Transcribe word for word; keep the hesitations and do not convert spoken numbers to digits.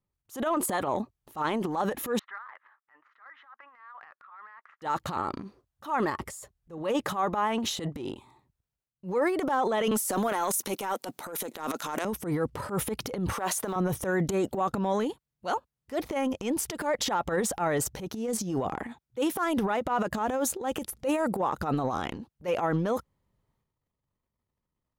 So don't settle. Find love at first drive and start shopping now at CarMax dot com. CarMax, the way car buying should be. Worried about letting someone else pick out the perfect avocado for your perfect impress them on the third date guacamole? Well, good thing Instacart shoppers are as picky as you are. They find ripe avocados like it's their guac on the line. They are milk